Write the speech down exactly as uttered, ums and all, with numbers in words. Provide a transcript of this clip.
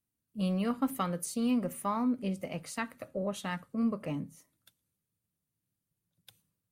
Yn njoggen fan de tsien gefallen is de eksakte oarsaak ûnbekend.